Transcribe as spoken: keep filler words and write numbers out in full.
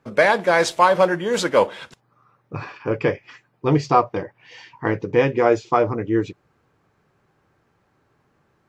The bad guys five hundred years ago. Okay, let me stop there. All right, the bad guys five hundred years ago.